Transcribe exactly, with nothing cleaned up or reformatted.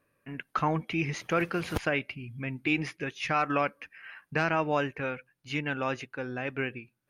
The Charlotte County Historical Society maintains the Charlotte Darrah Walter Genealogical Library.